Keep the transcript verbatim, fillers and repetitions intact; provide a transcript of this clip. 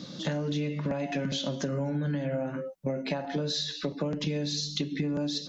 Elegiac writers of the Roman era were Catullus, Propertius, Tibullus,